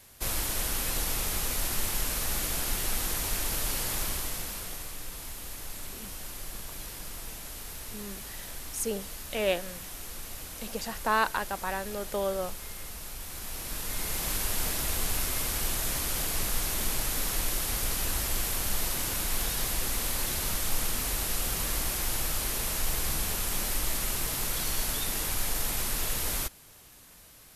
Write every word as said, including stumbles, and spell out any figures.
Sí, eh, es que ya está acaparando todo.